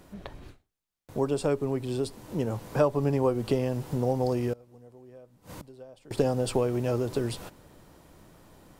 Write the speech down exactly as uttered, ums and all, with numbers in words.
We're just hoping we can just, you know, help them any way we can. Normally, uh, whenever we have disasters down this way, we know that there's